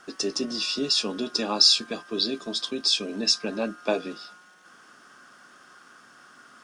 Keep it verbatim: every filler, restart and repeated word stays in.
Était édifié sur deux terrasses superposées construites sur une esplanade pavée.